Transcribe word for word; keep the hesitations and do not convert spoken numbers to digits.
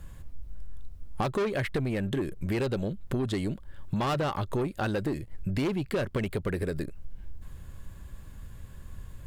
அகோய் அஷ்டமி அன்று விரதமும் பூஜையும் மாதா அகோய் அல்லது தேவிக்கு அர்ப்பணிக்கப்படுகிறது.